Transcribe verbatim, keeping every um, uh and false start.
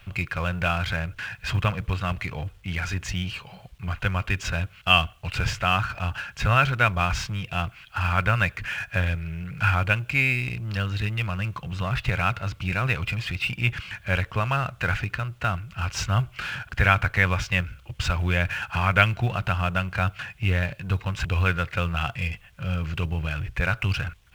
kalendáře, jsou tam i poznámky o jazycích, o matematice a o cestách a celá řada básní a hádanek. Ehm, hádanky měl zřejmě Maninka obzvláště rád a sbíral je, o čem svědčí i reklama trafikanta Hacna, která také vlastně obsahuje hádanku a ta hádanka je dokonce dohledatelná i v dobové literatuře.